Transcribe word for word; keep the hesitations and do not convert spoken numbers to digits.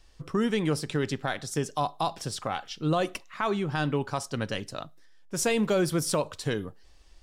proving your security practices are up to scratch, like how you handle customer data. The same goes with S O C two.